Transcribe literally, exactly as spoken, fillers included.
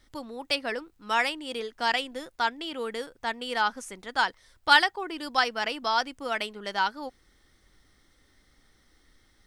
உப்பு மூட்டைகளும் மழை நீரில் கரைந்து தண்ணீரோடு தண்ணீராக சென்றதால் பல கோடி ரூபாய் வரை பாதிப்பு அடைந்துள்ளதாக